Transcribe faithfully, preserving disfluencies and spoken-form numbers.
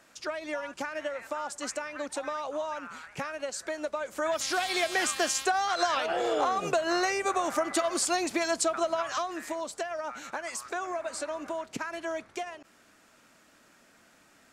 Australia and Canada at fastest angle to Mark one. Canada spin the boat through. Australia missed the start line. Oh. Unbelievable from Tom Slingsby at the top of the line. Unforced error. And it's Phil Robertson on board Canada again.